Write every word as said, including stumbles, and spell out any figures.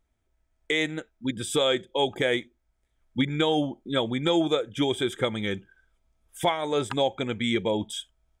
in, we decide, okay, we know, you know, we know that Joseph's coming in. Fala's not going to be about